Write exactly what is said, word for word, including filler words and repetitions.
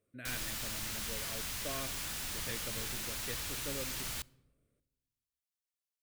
äänen sanominen voi auttaa, ja seikka voi tulla keskustelua,